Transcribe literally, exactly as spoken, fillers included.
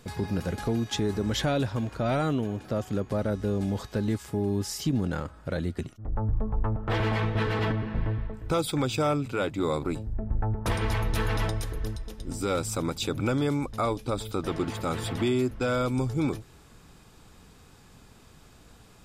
پوښتنه درکوو چې د مشال همکارانو تاسو لپاره د مختلفو سیمو نه رالیږلي. تاسو مشال رادیو اورئ. زه سمت شبنم یم او تاسو ته د بلوچستان صوبې د مهمو